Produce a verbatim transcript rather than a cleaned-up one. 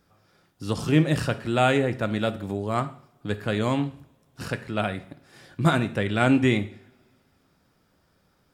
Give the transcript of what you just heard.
זוכרים איך חקלאי הייתה מילת גבורה, וכיום חקלאי. מה, אני תאילנדי?